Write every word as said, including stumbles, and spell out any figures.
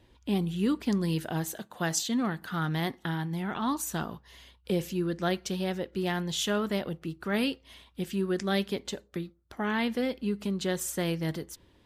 And you can leave us a question or a comment on there also. If you would like to have it be on the show, that would be great. If you would like it to be private, you can just say that it's